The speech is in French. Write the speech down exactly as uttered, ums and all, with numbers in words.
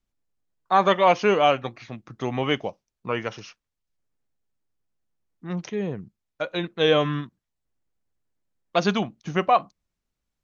Ah, d'accord, ah, ceux, ah, donc ils sont plutôt mauvais, quoi, dans l'exercice. Ok. Euh, Et, et, euh, ah, c'est tout. Tu fais pas.